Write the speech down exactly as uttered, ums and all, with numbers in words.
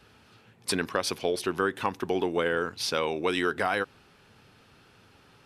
It's an impressive holster, very comfortable to wear. So whether you're a guy or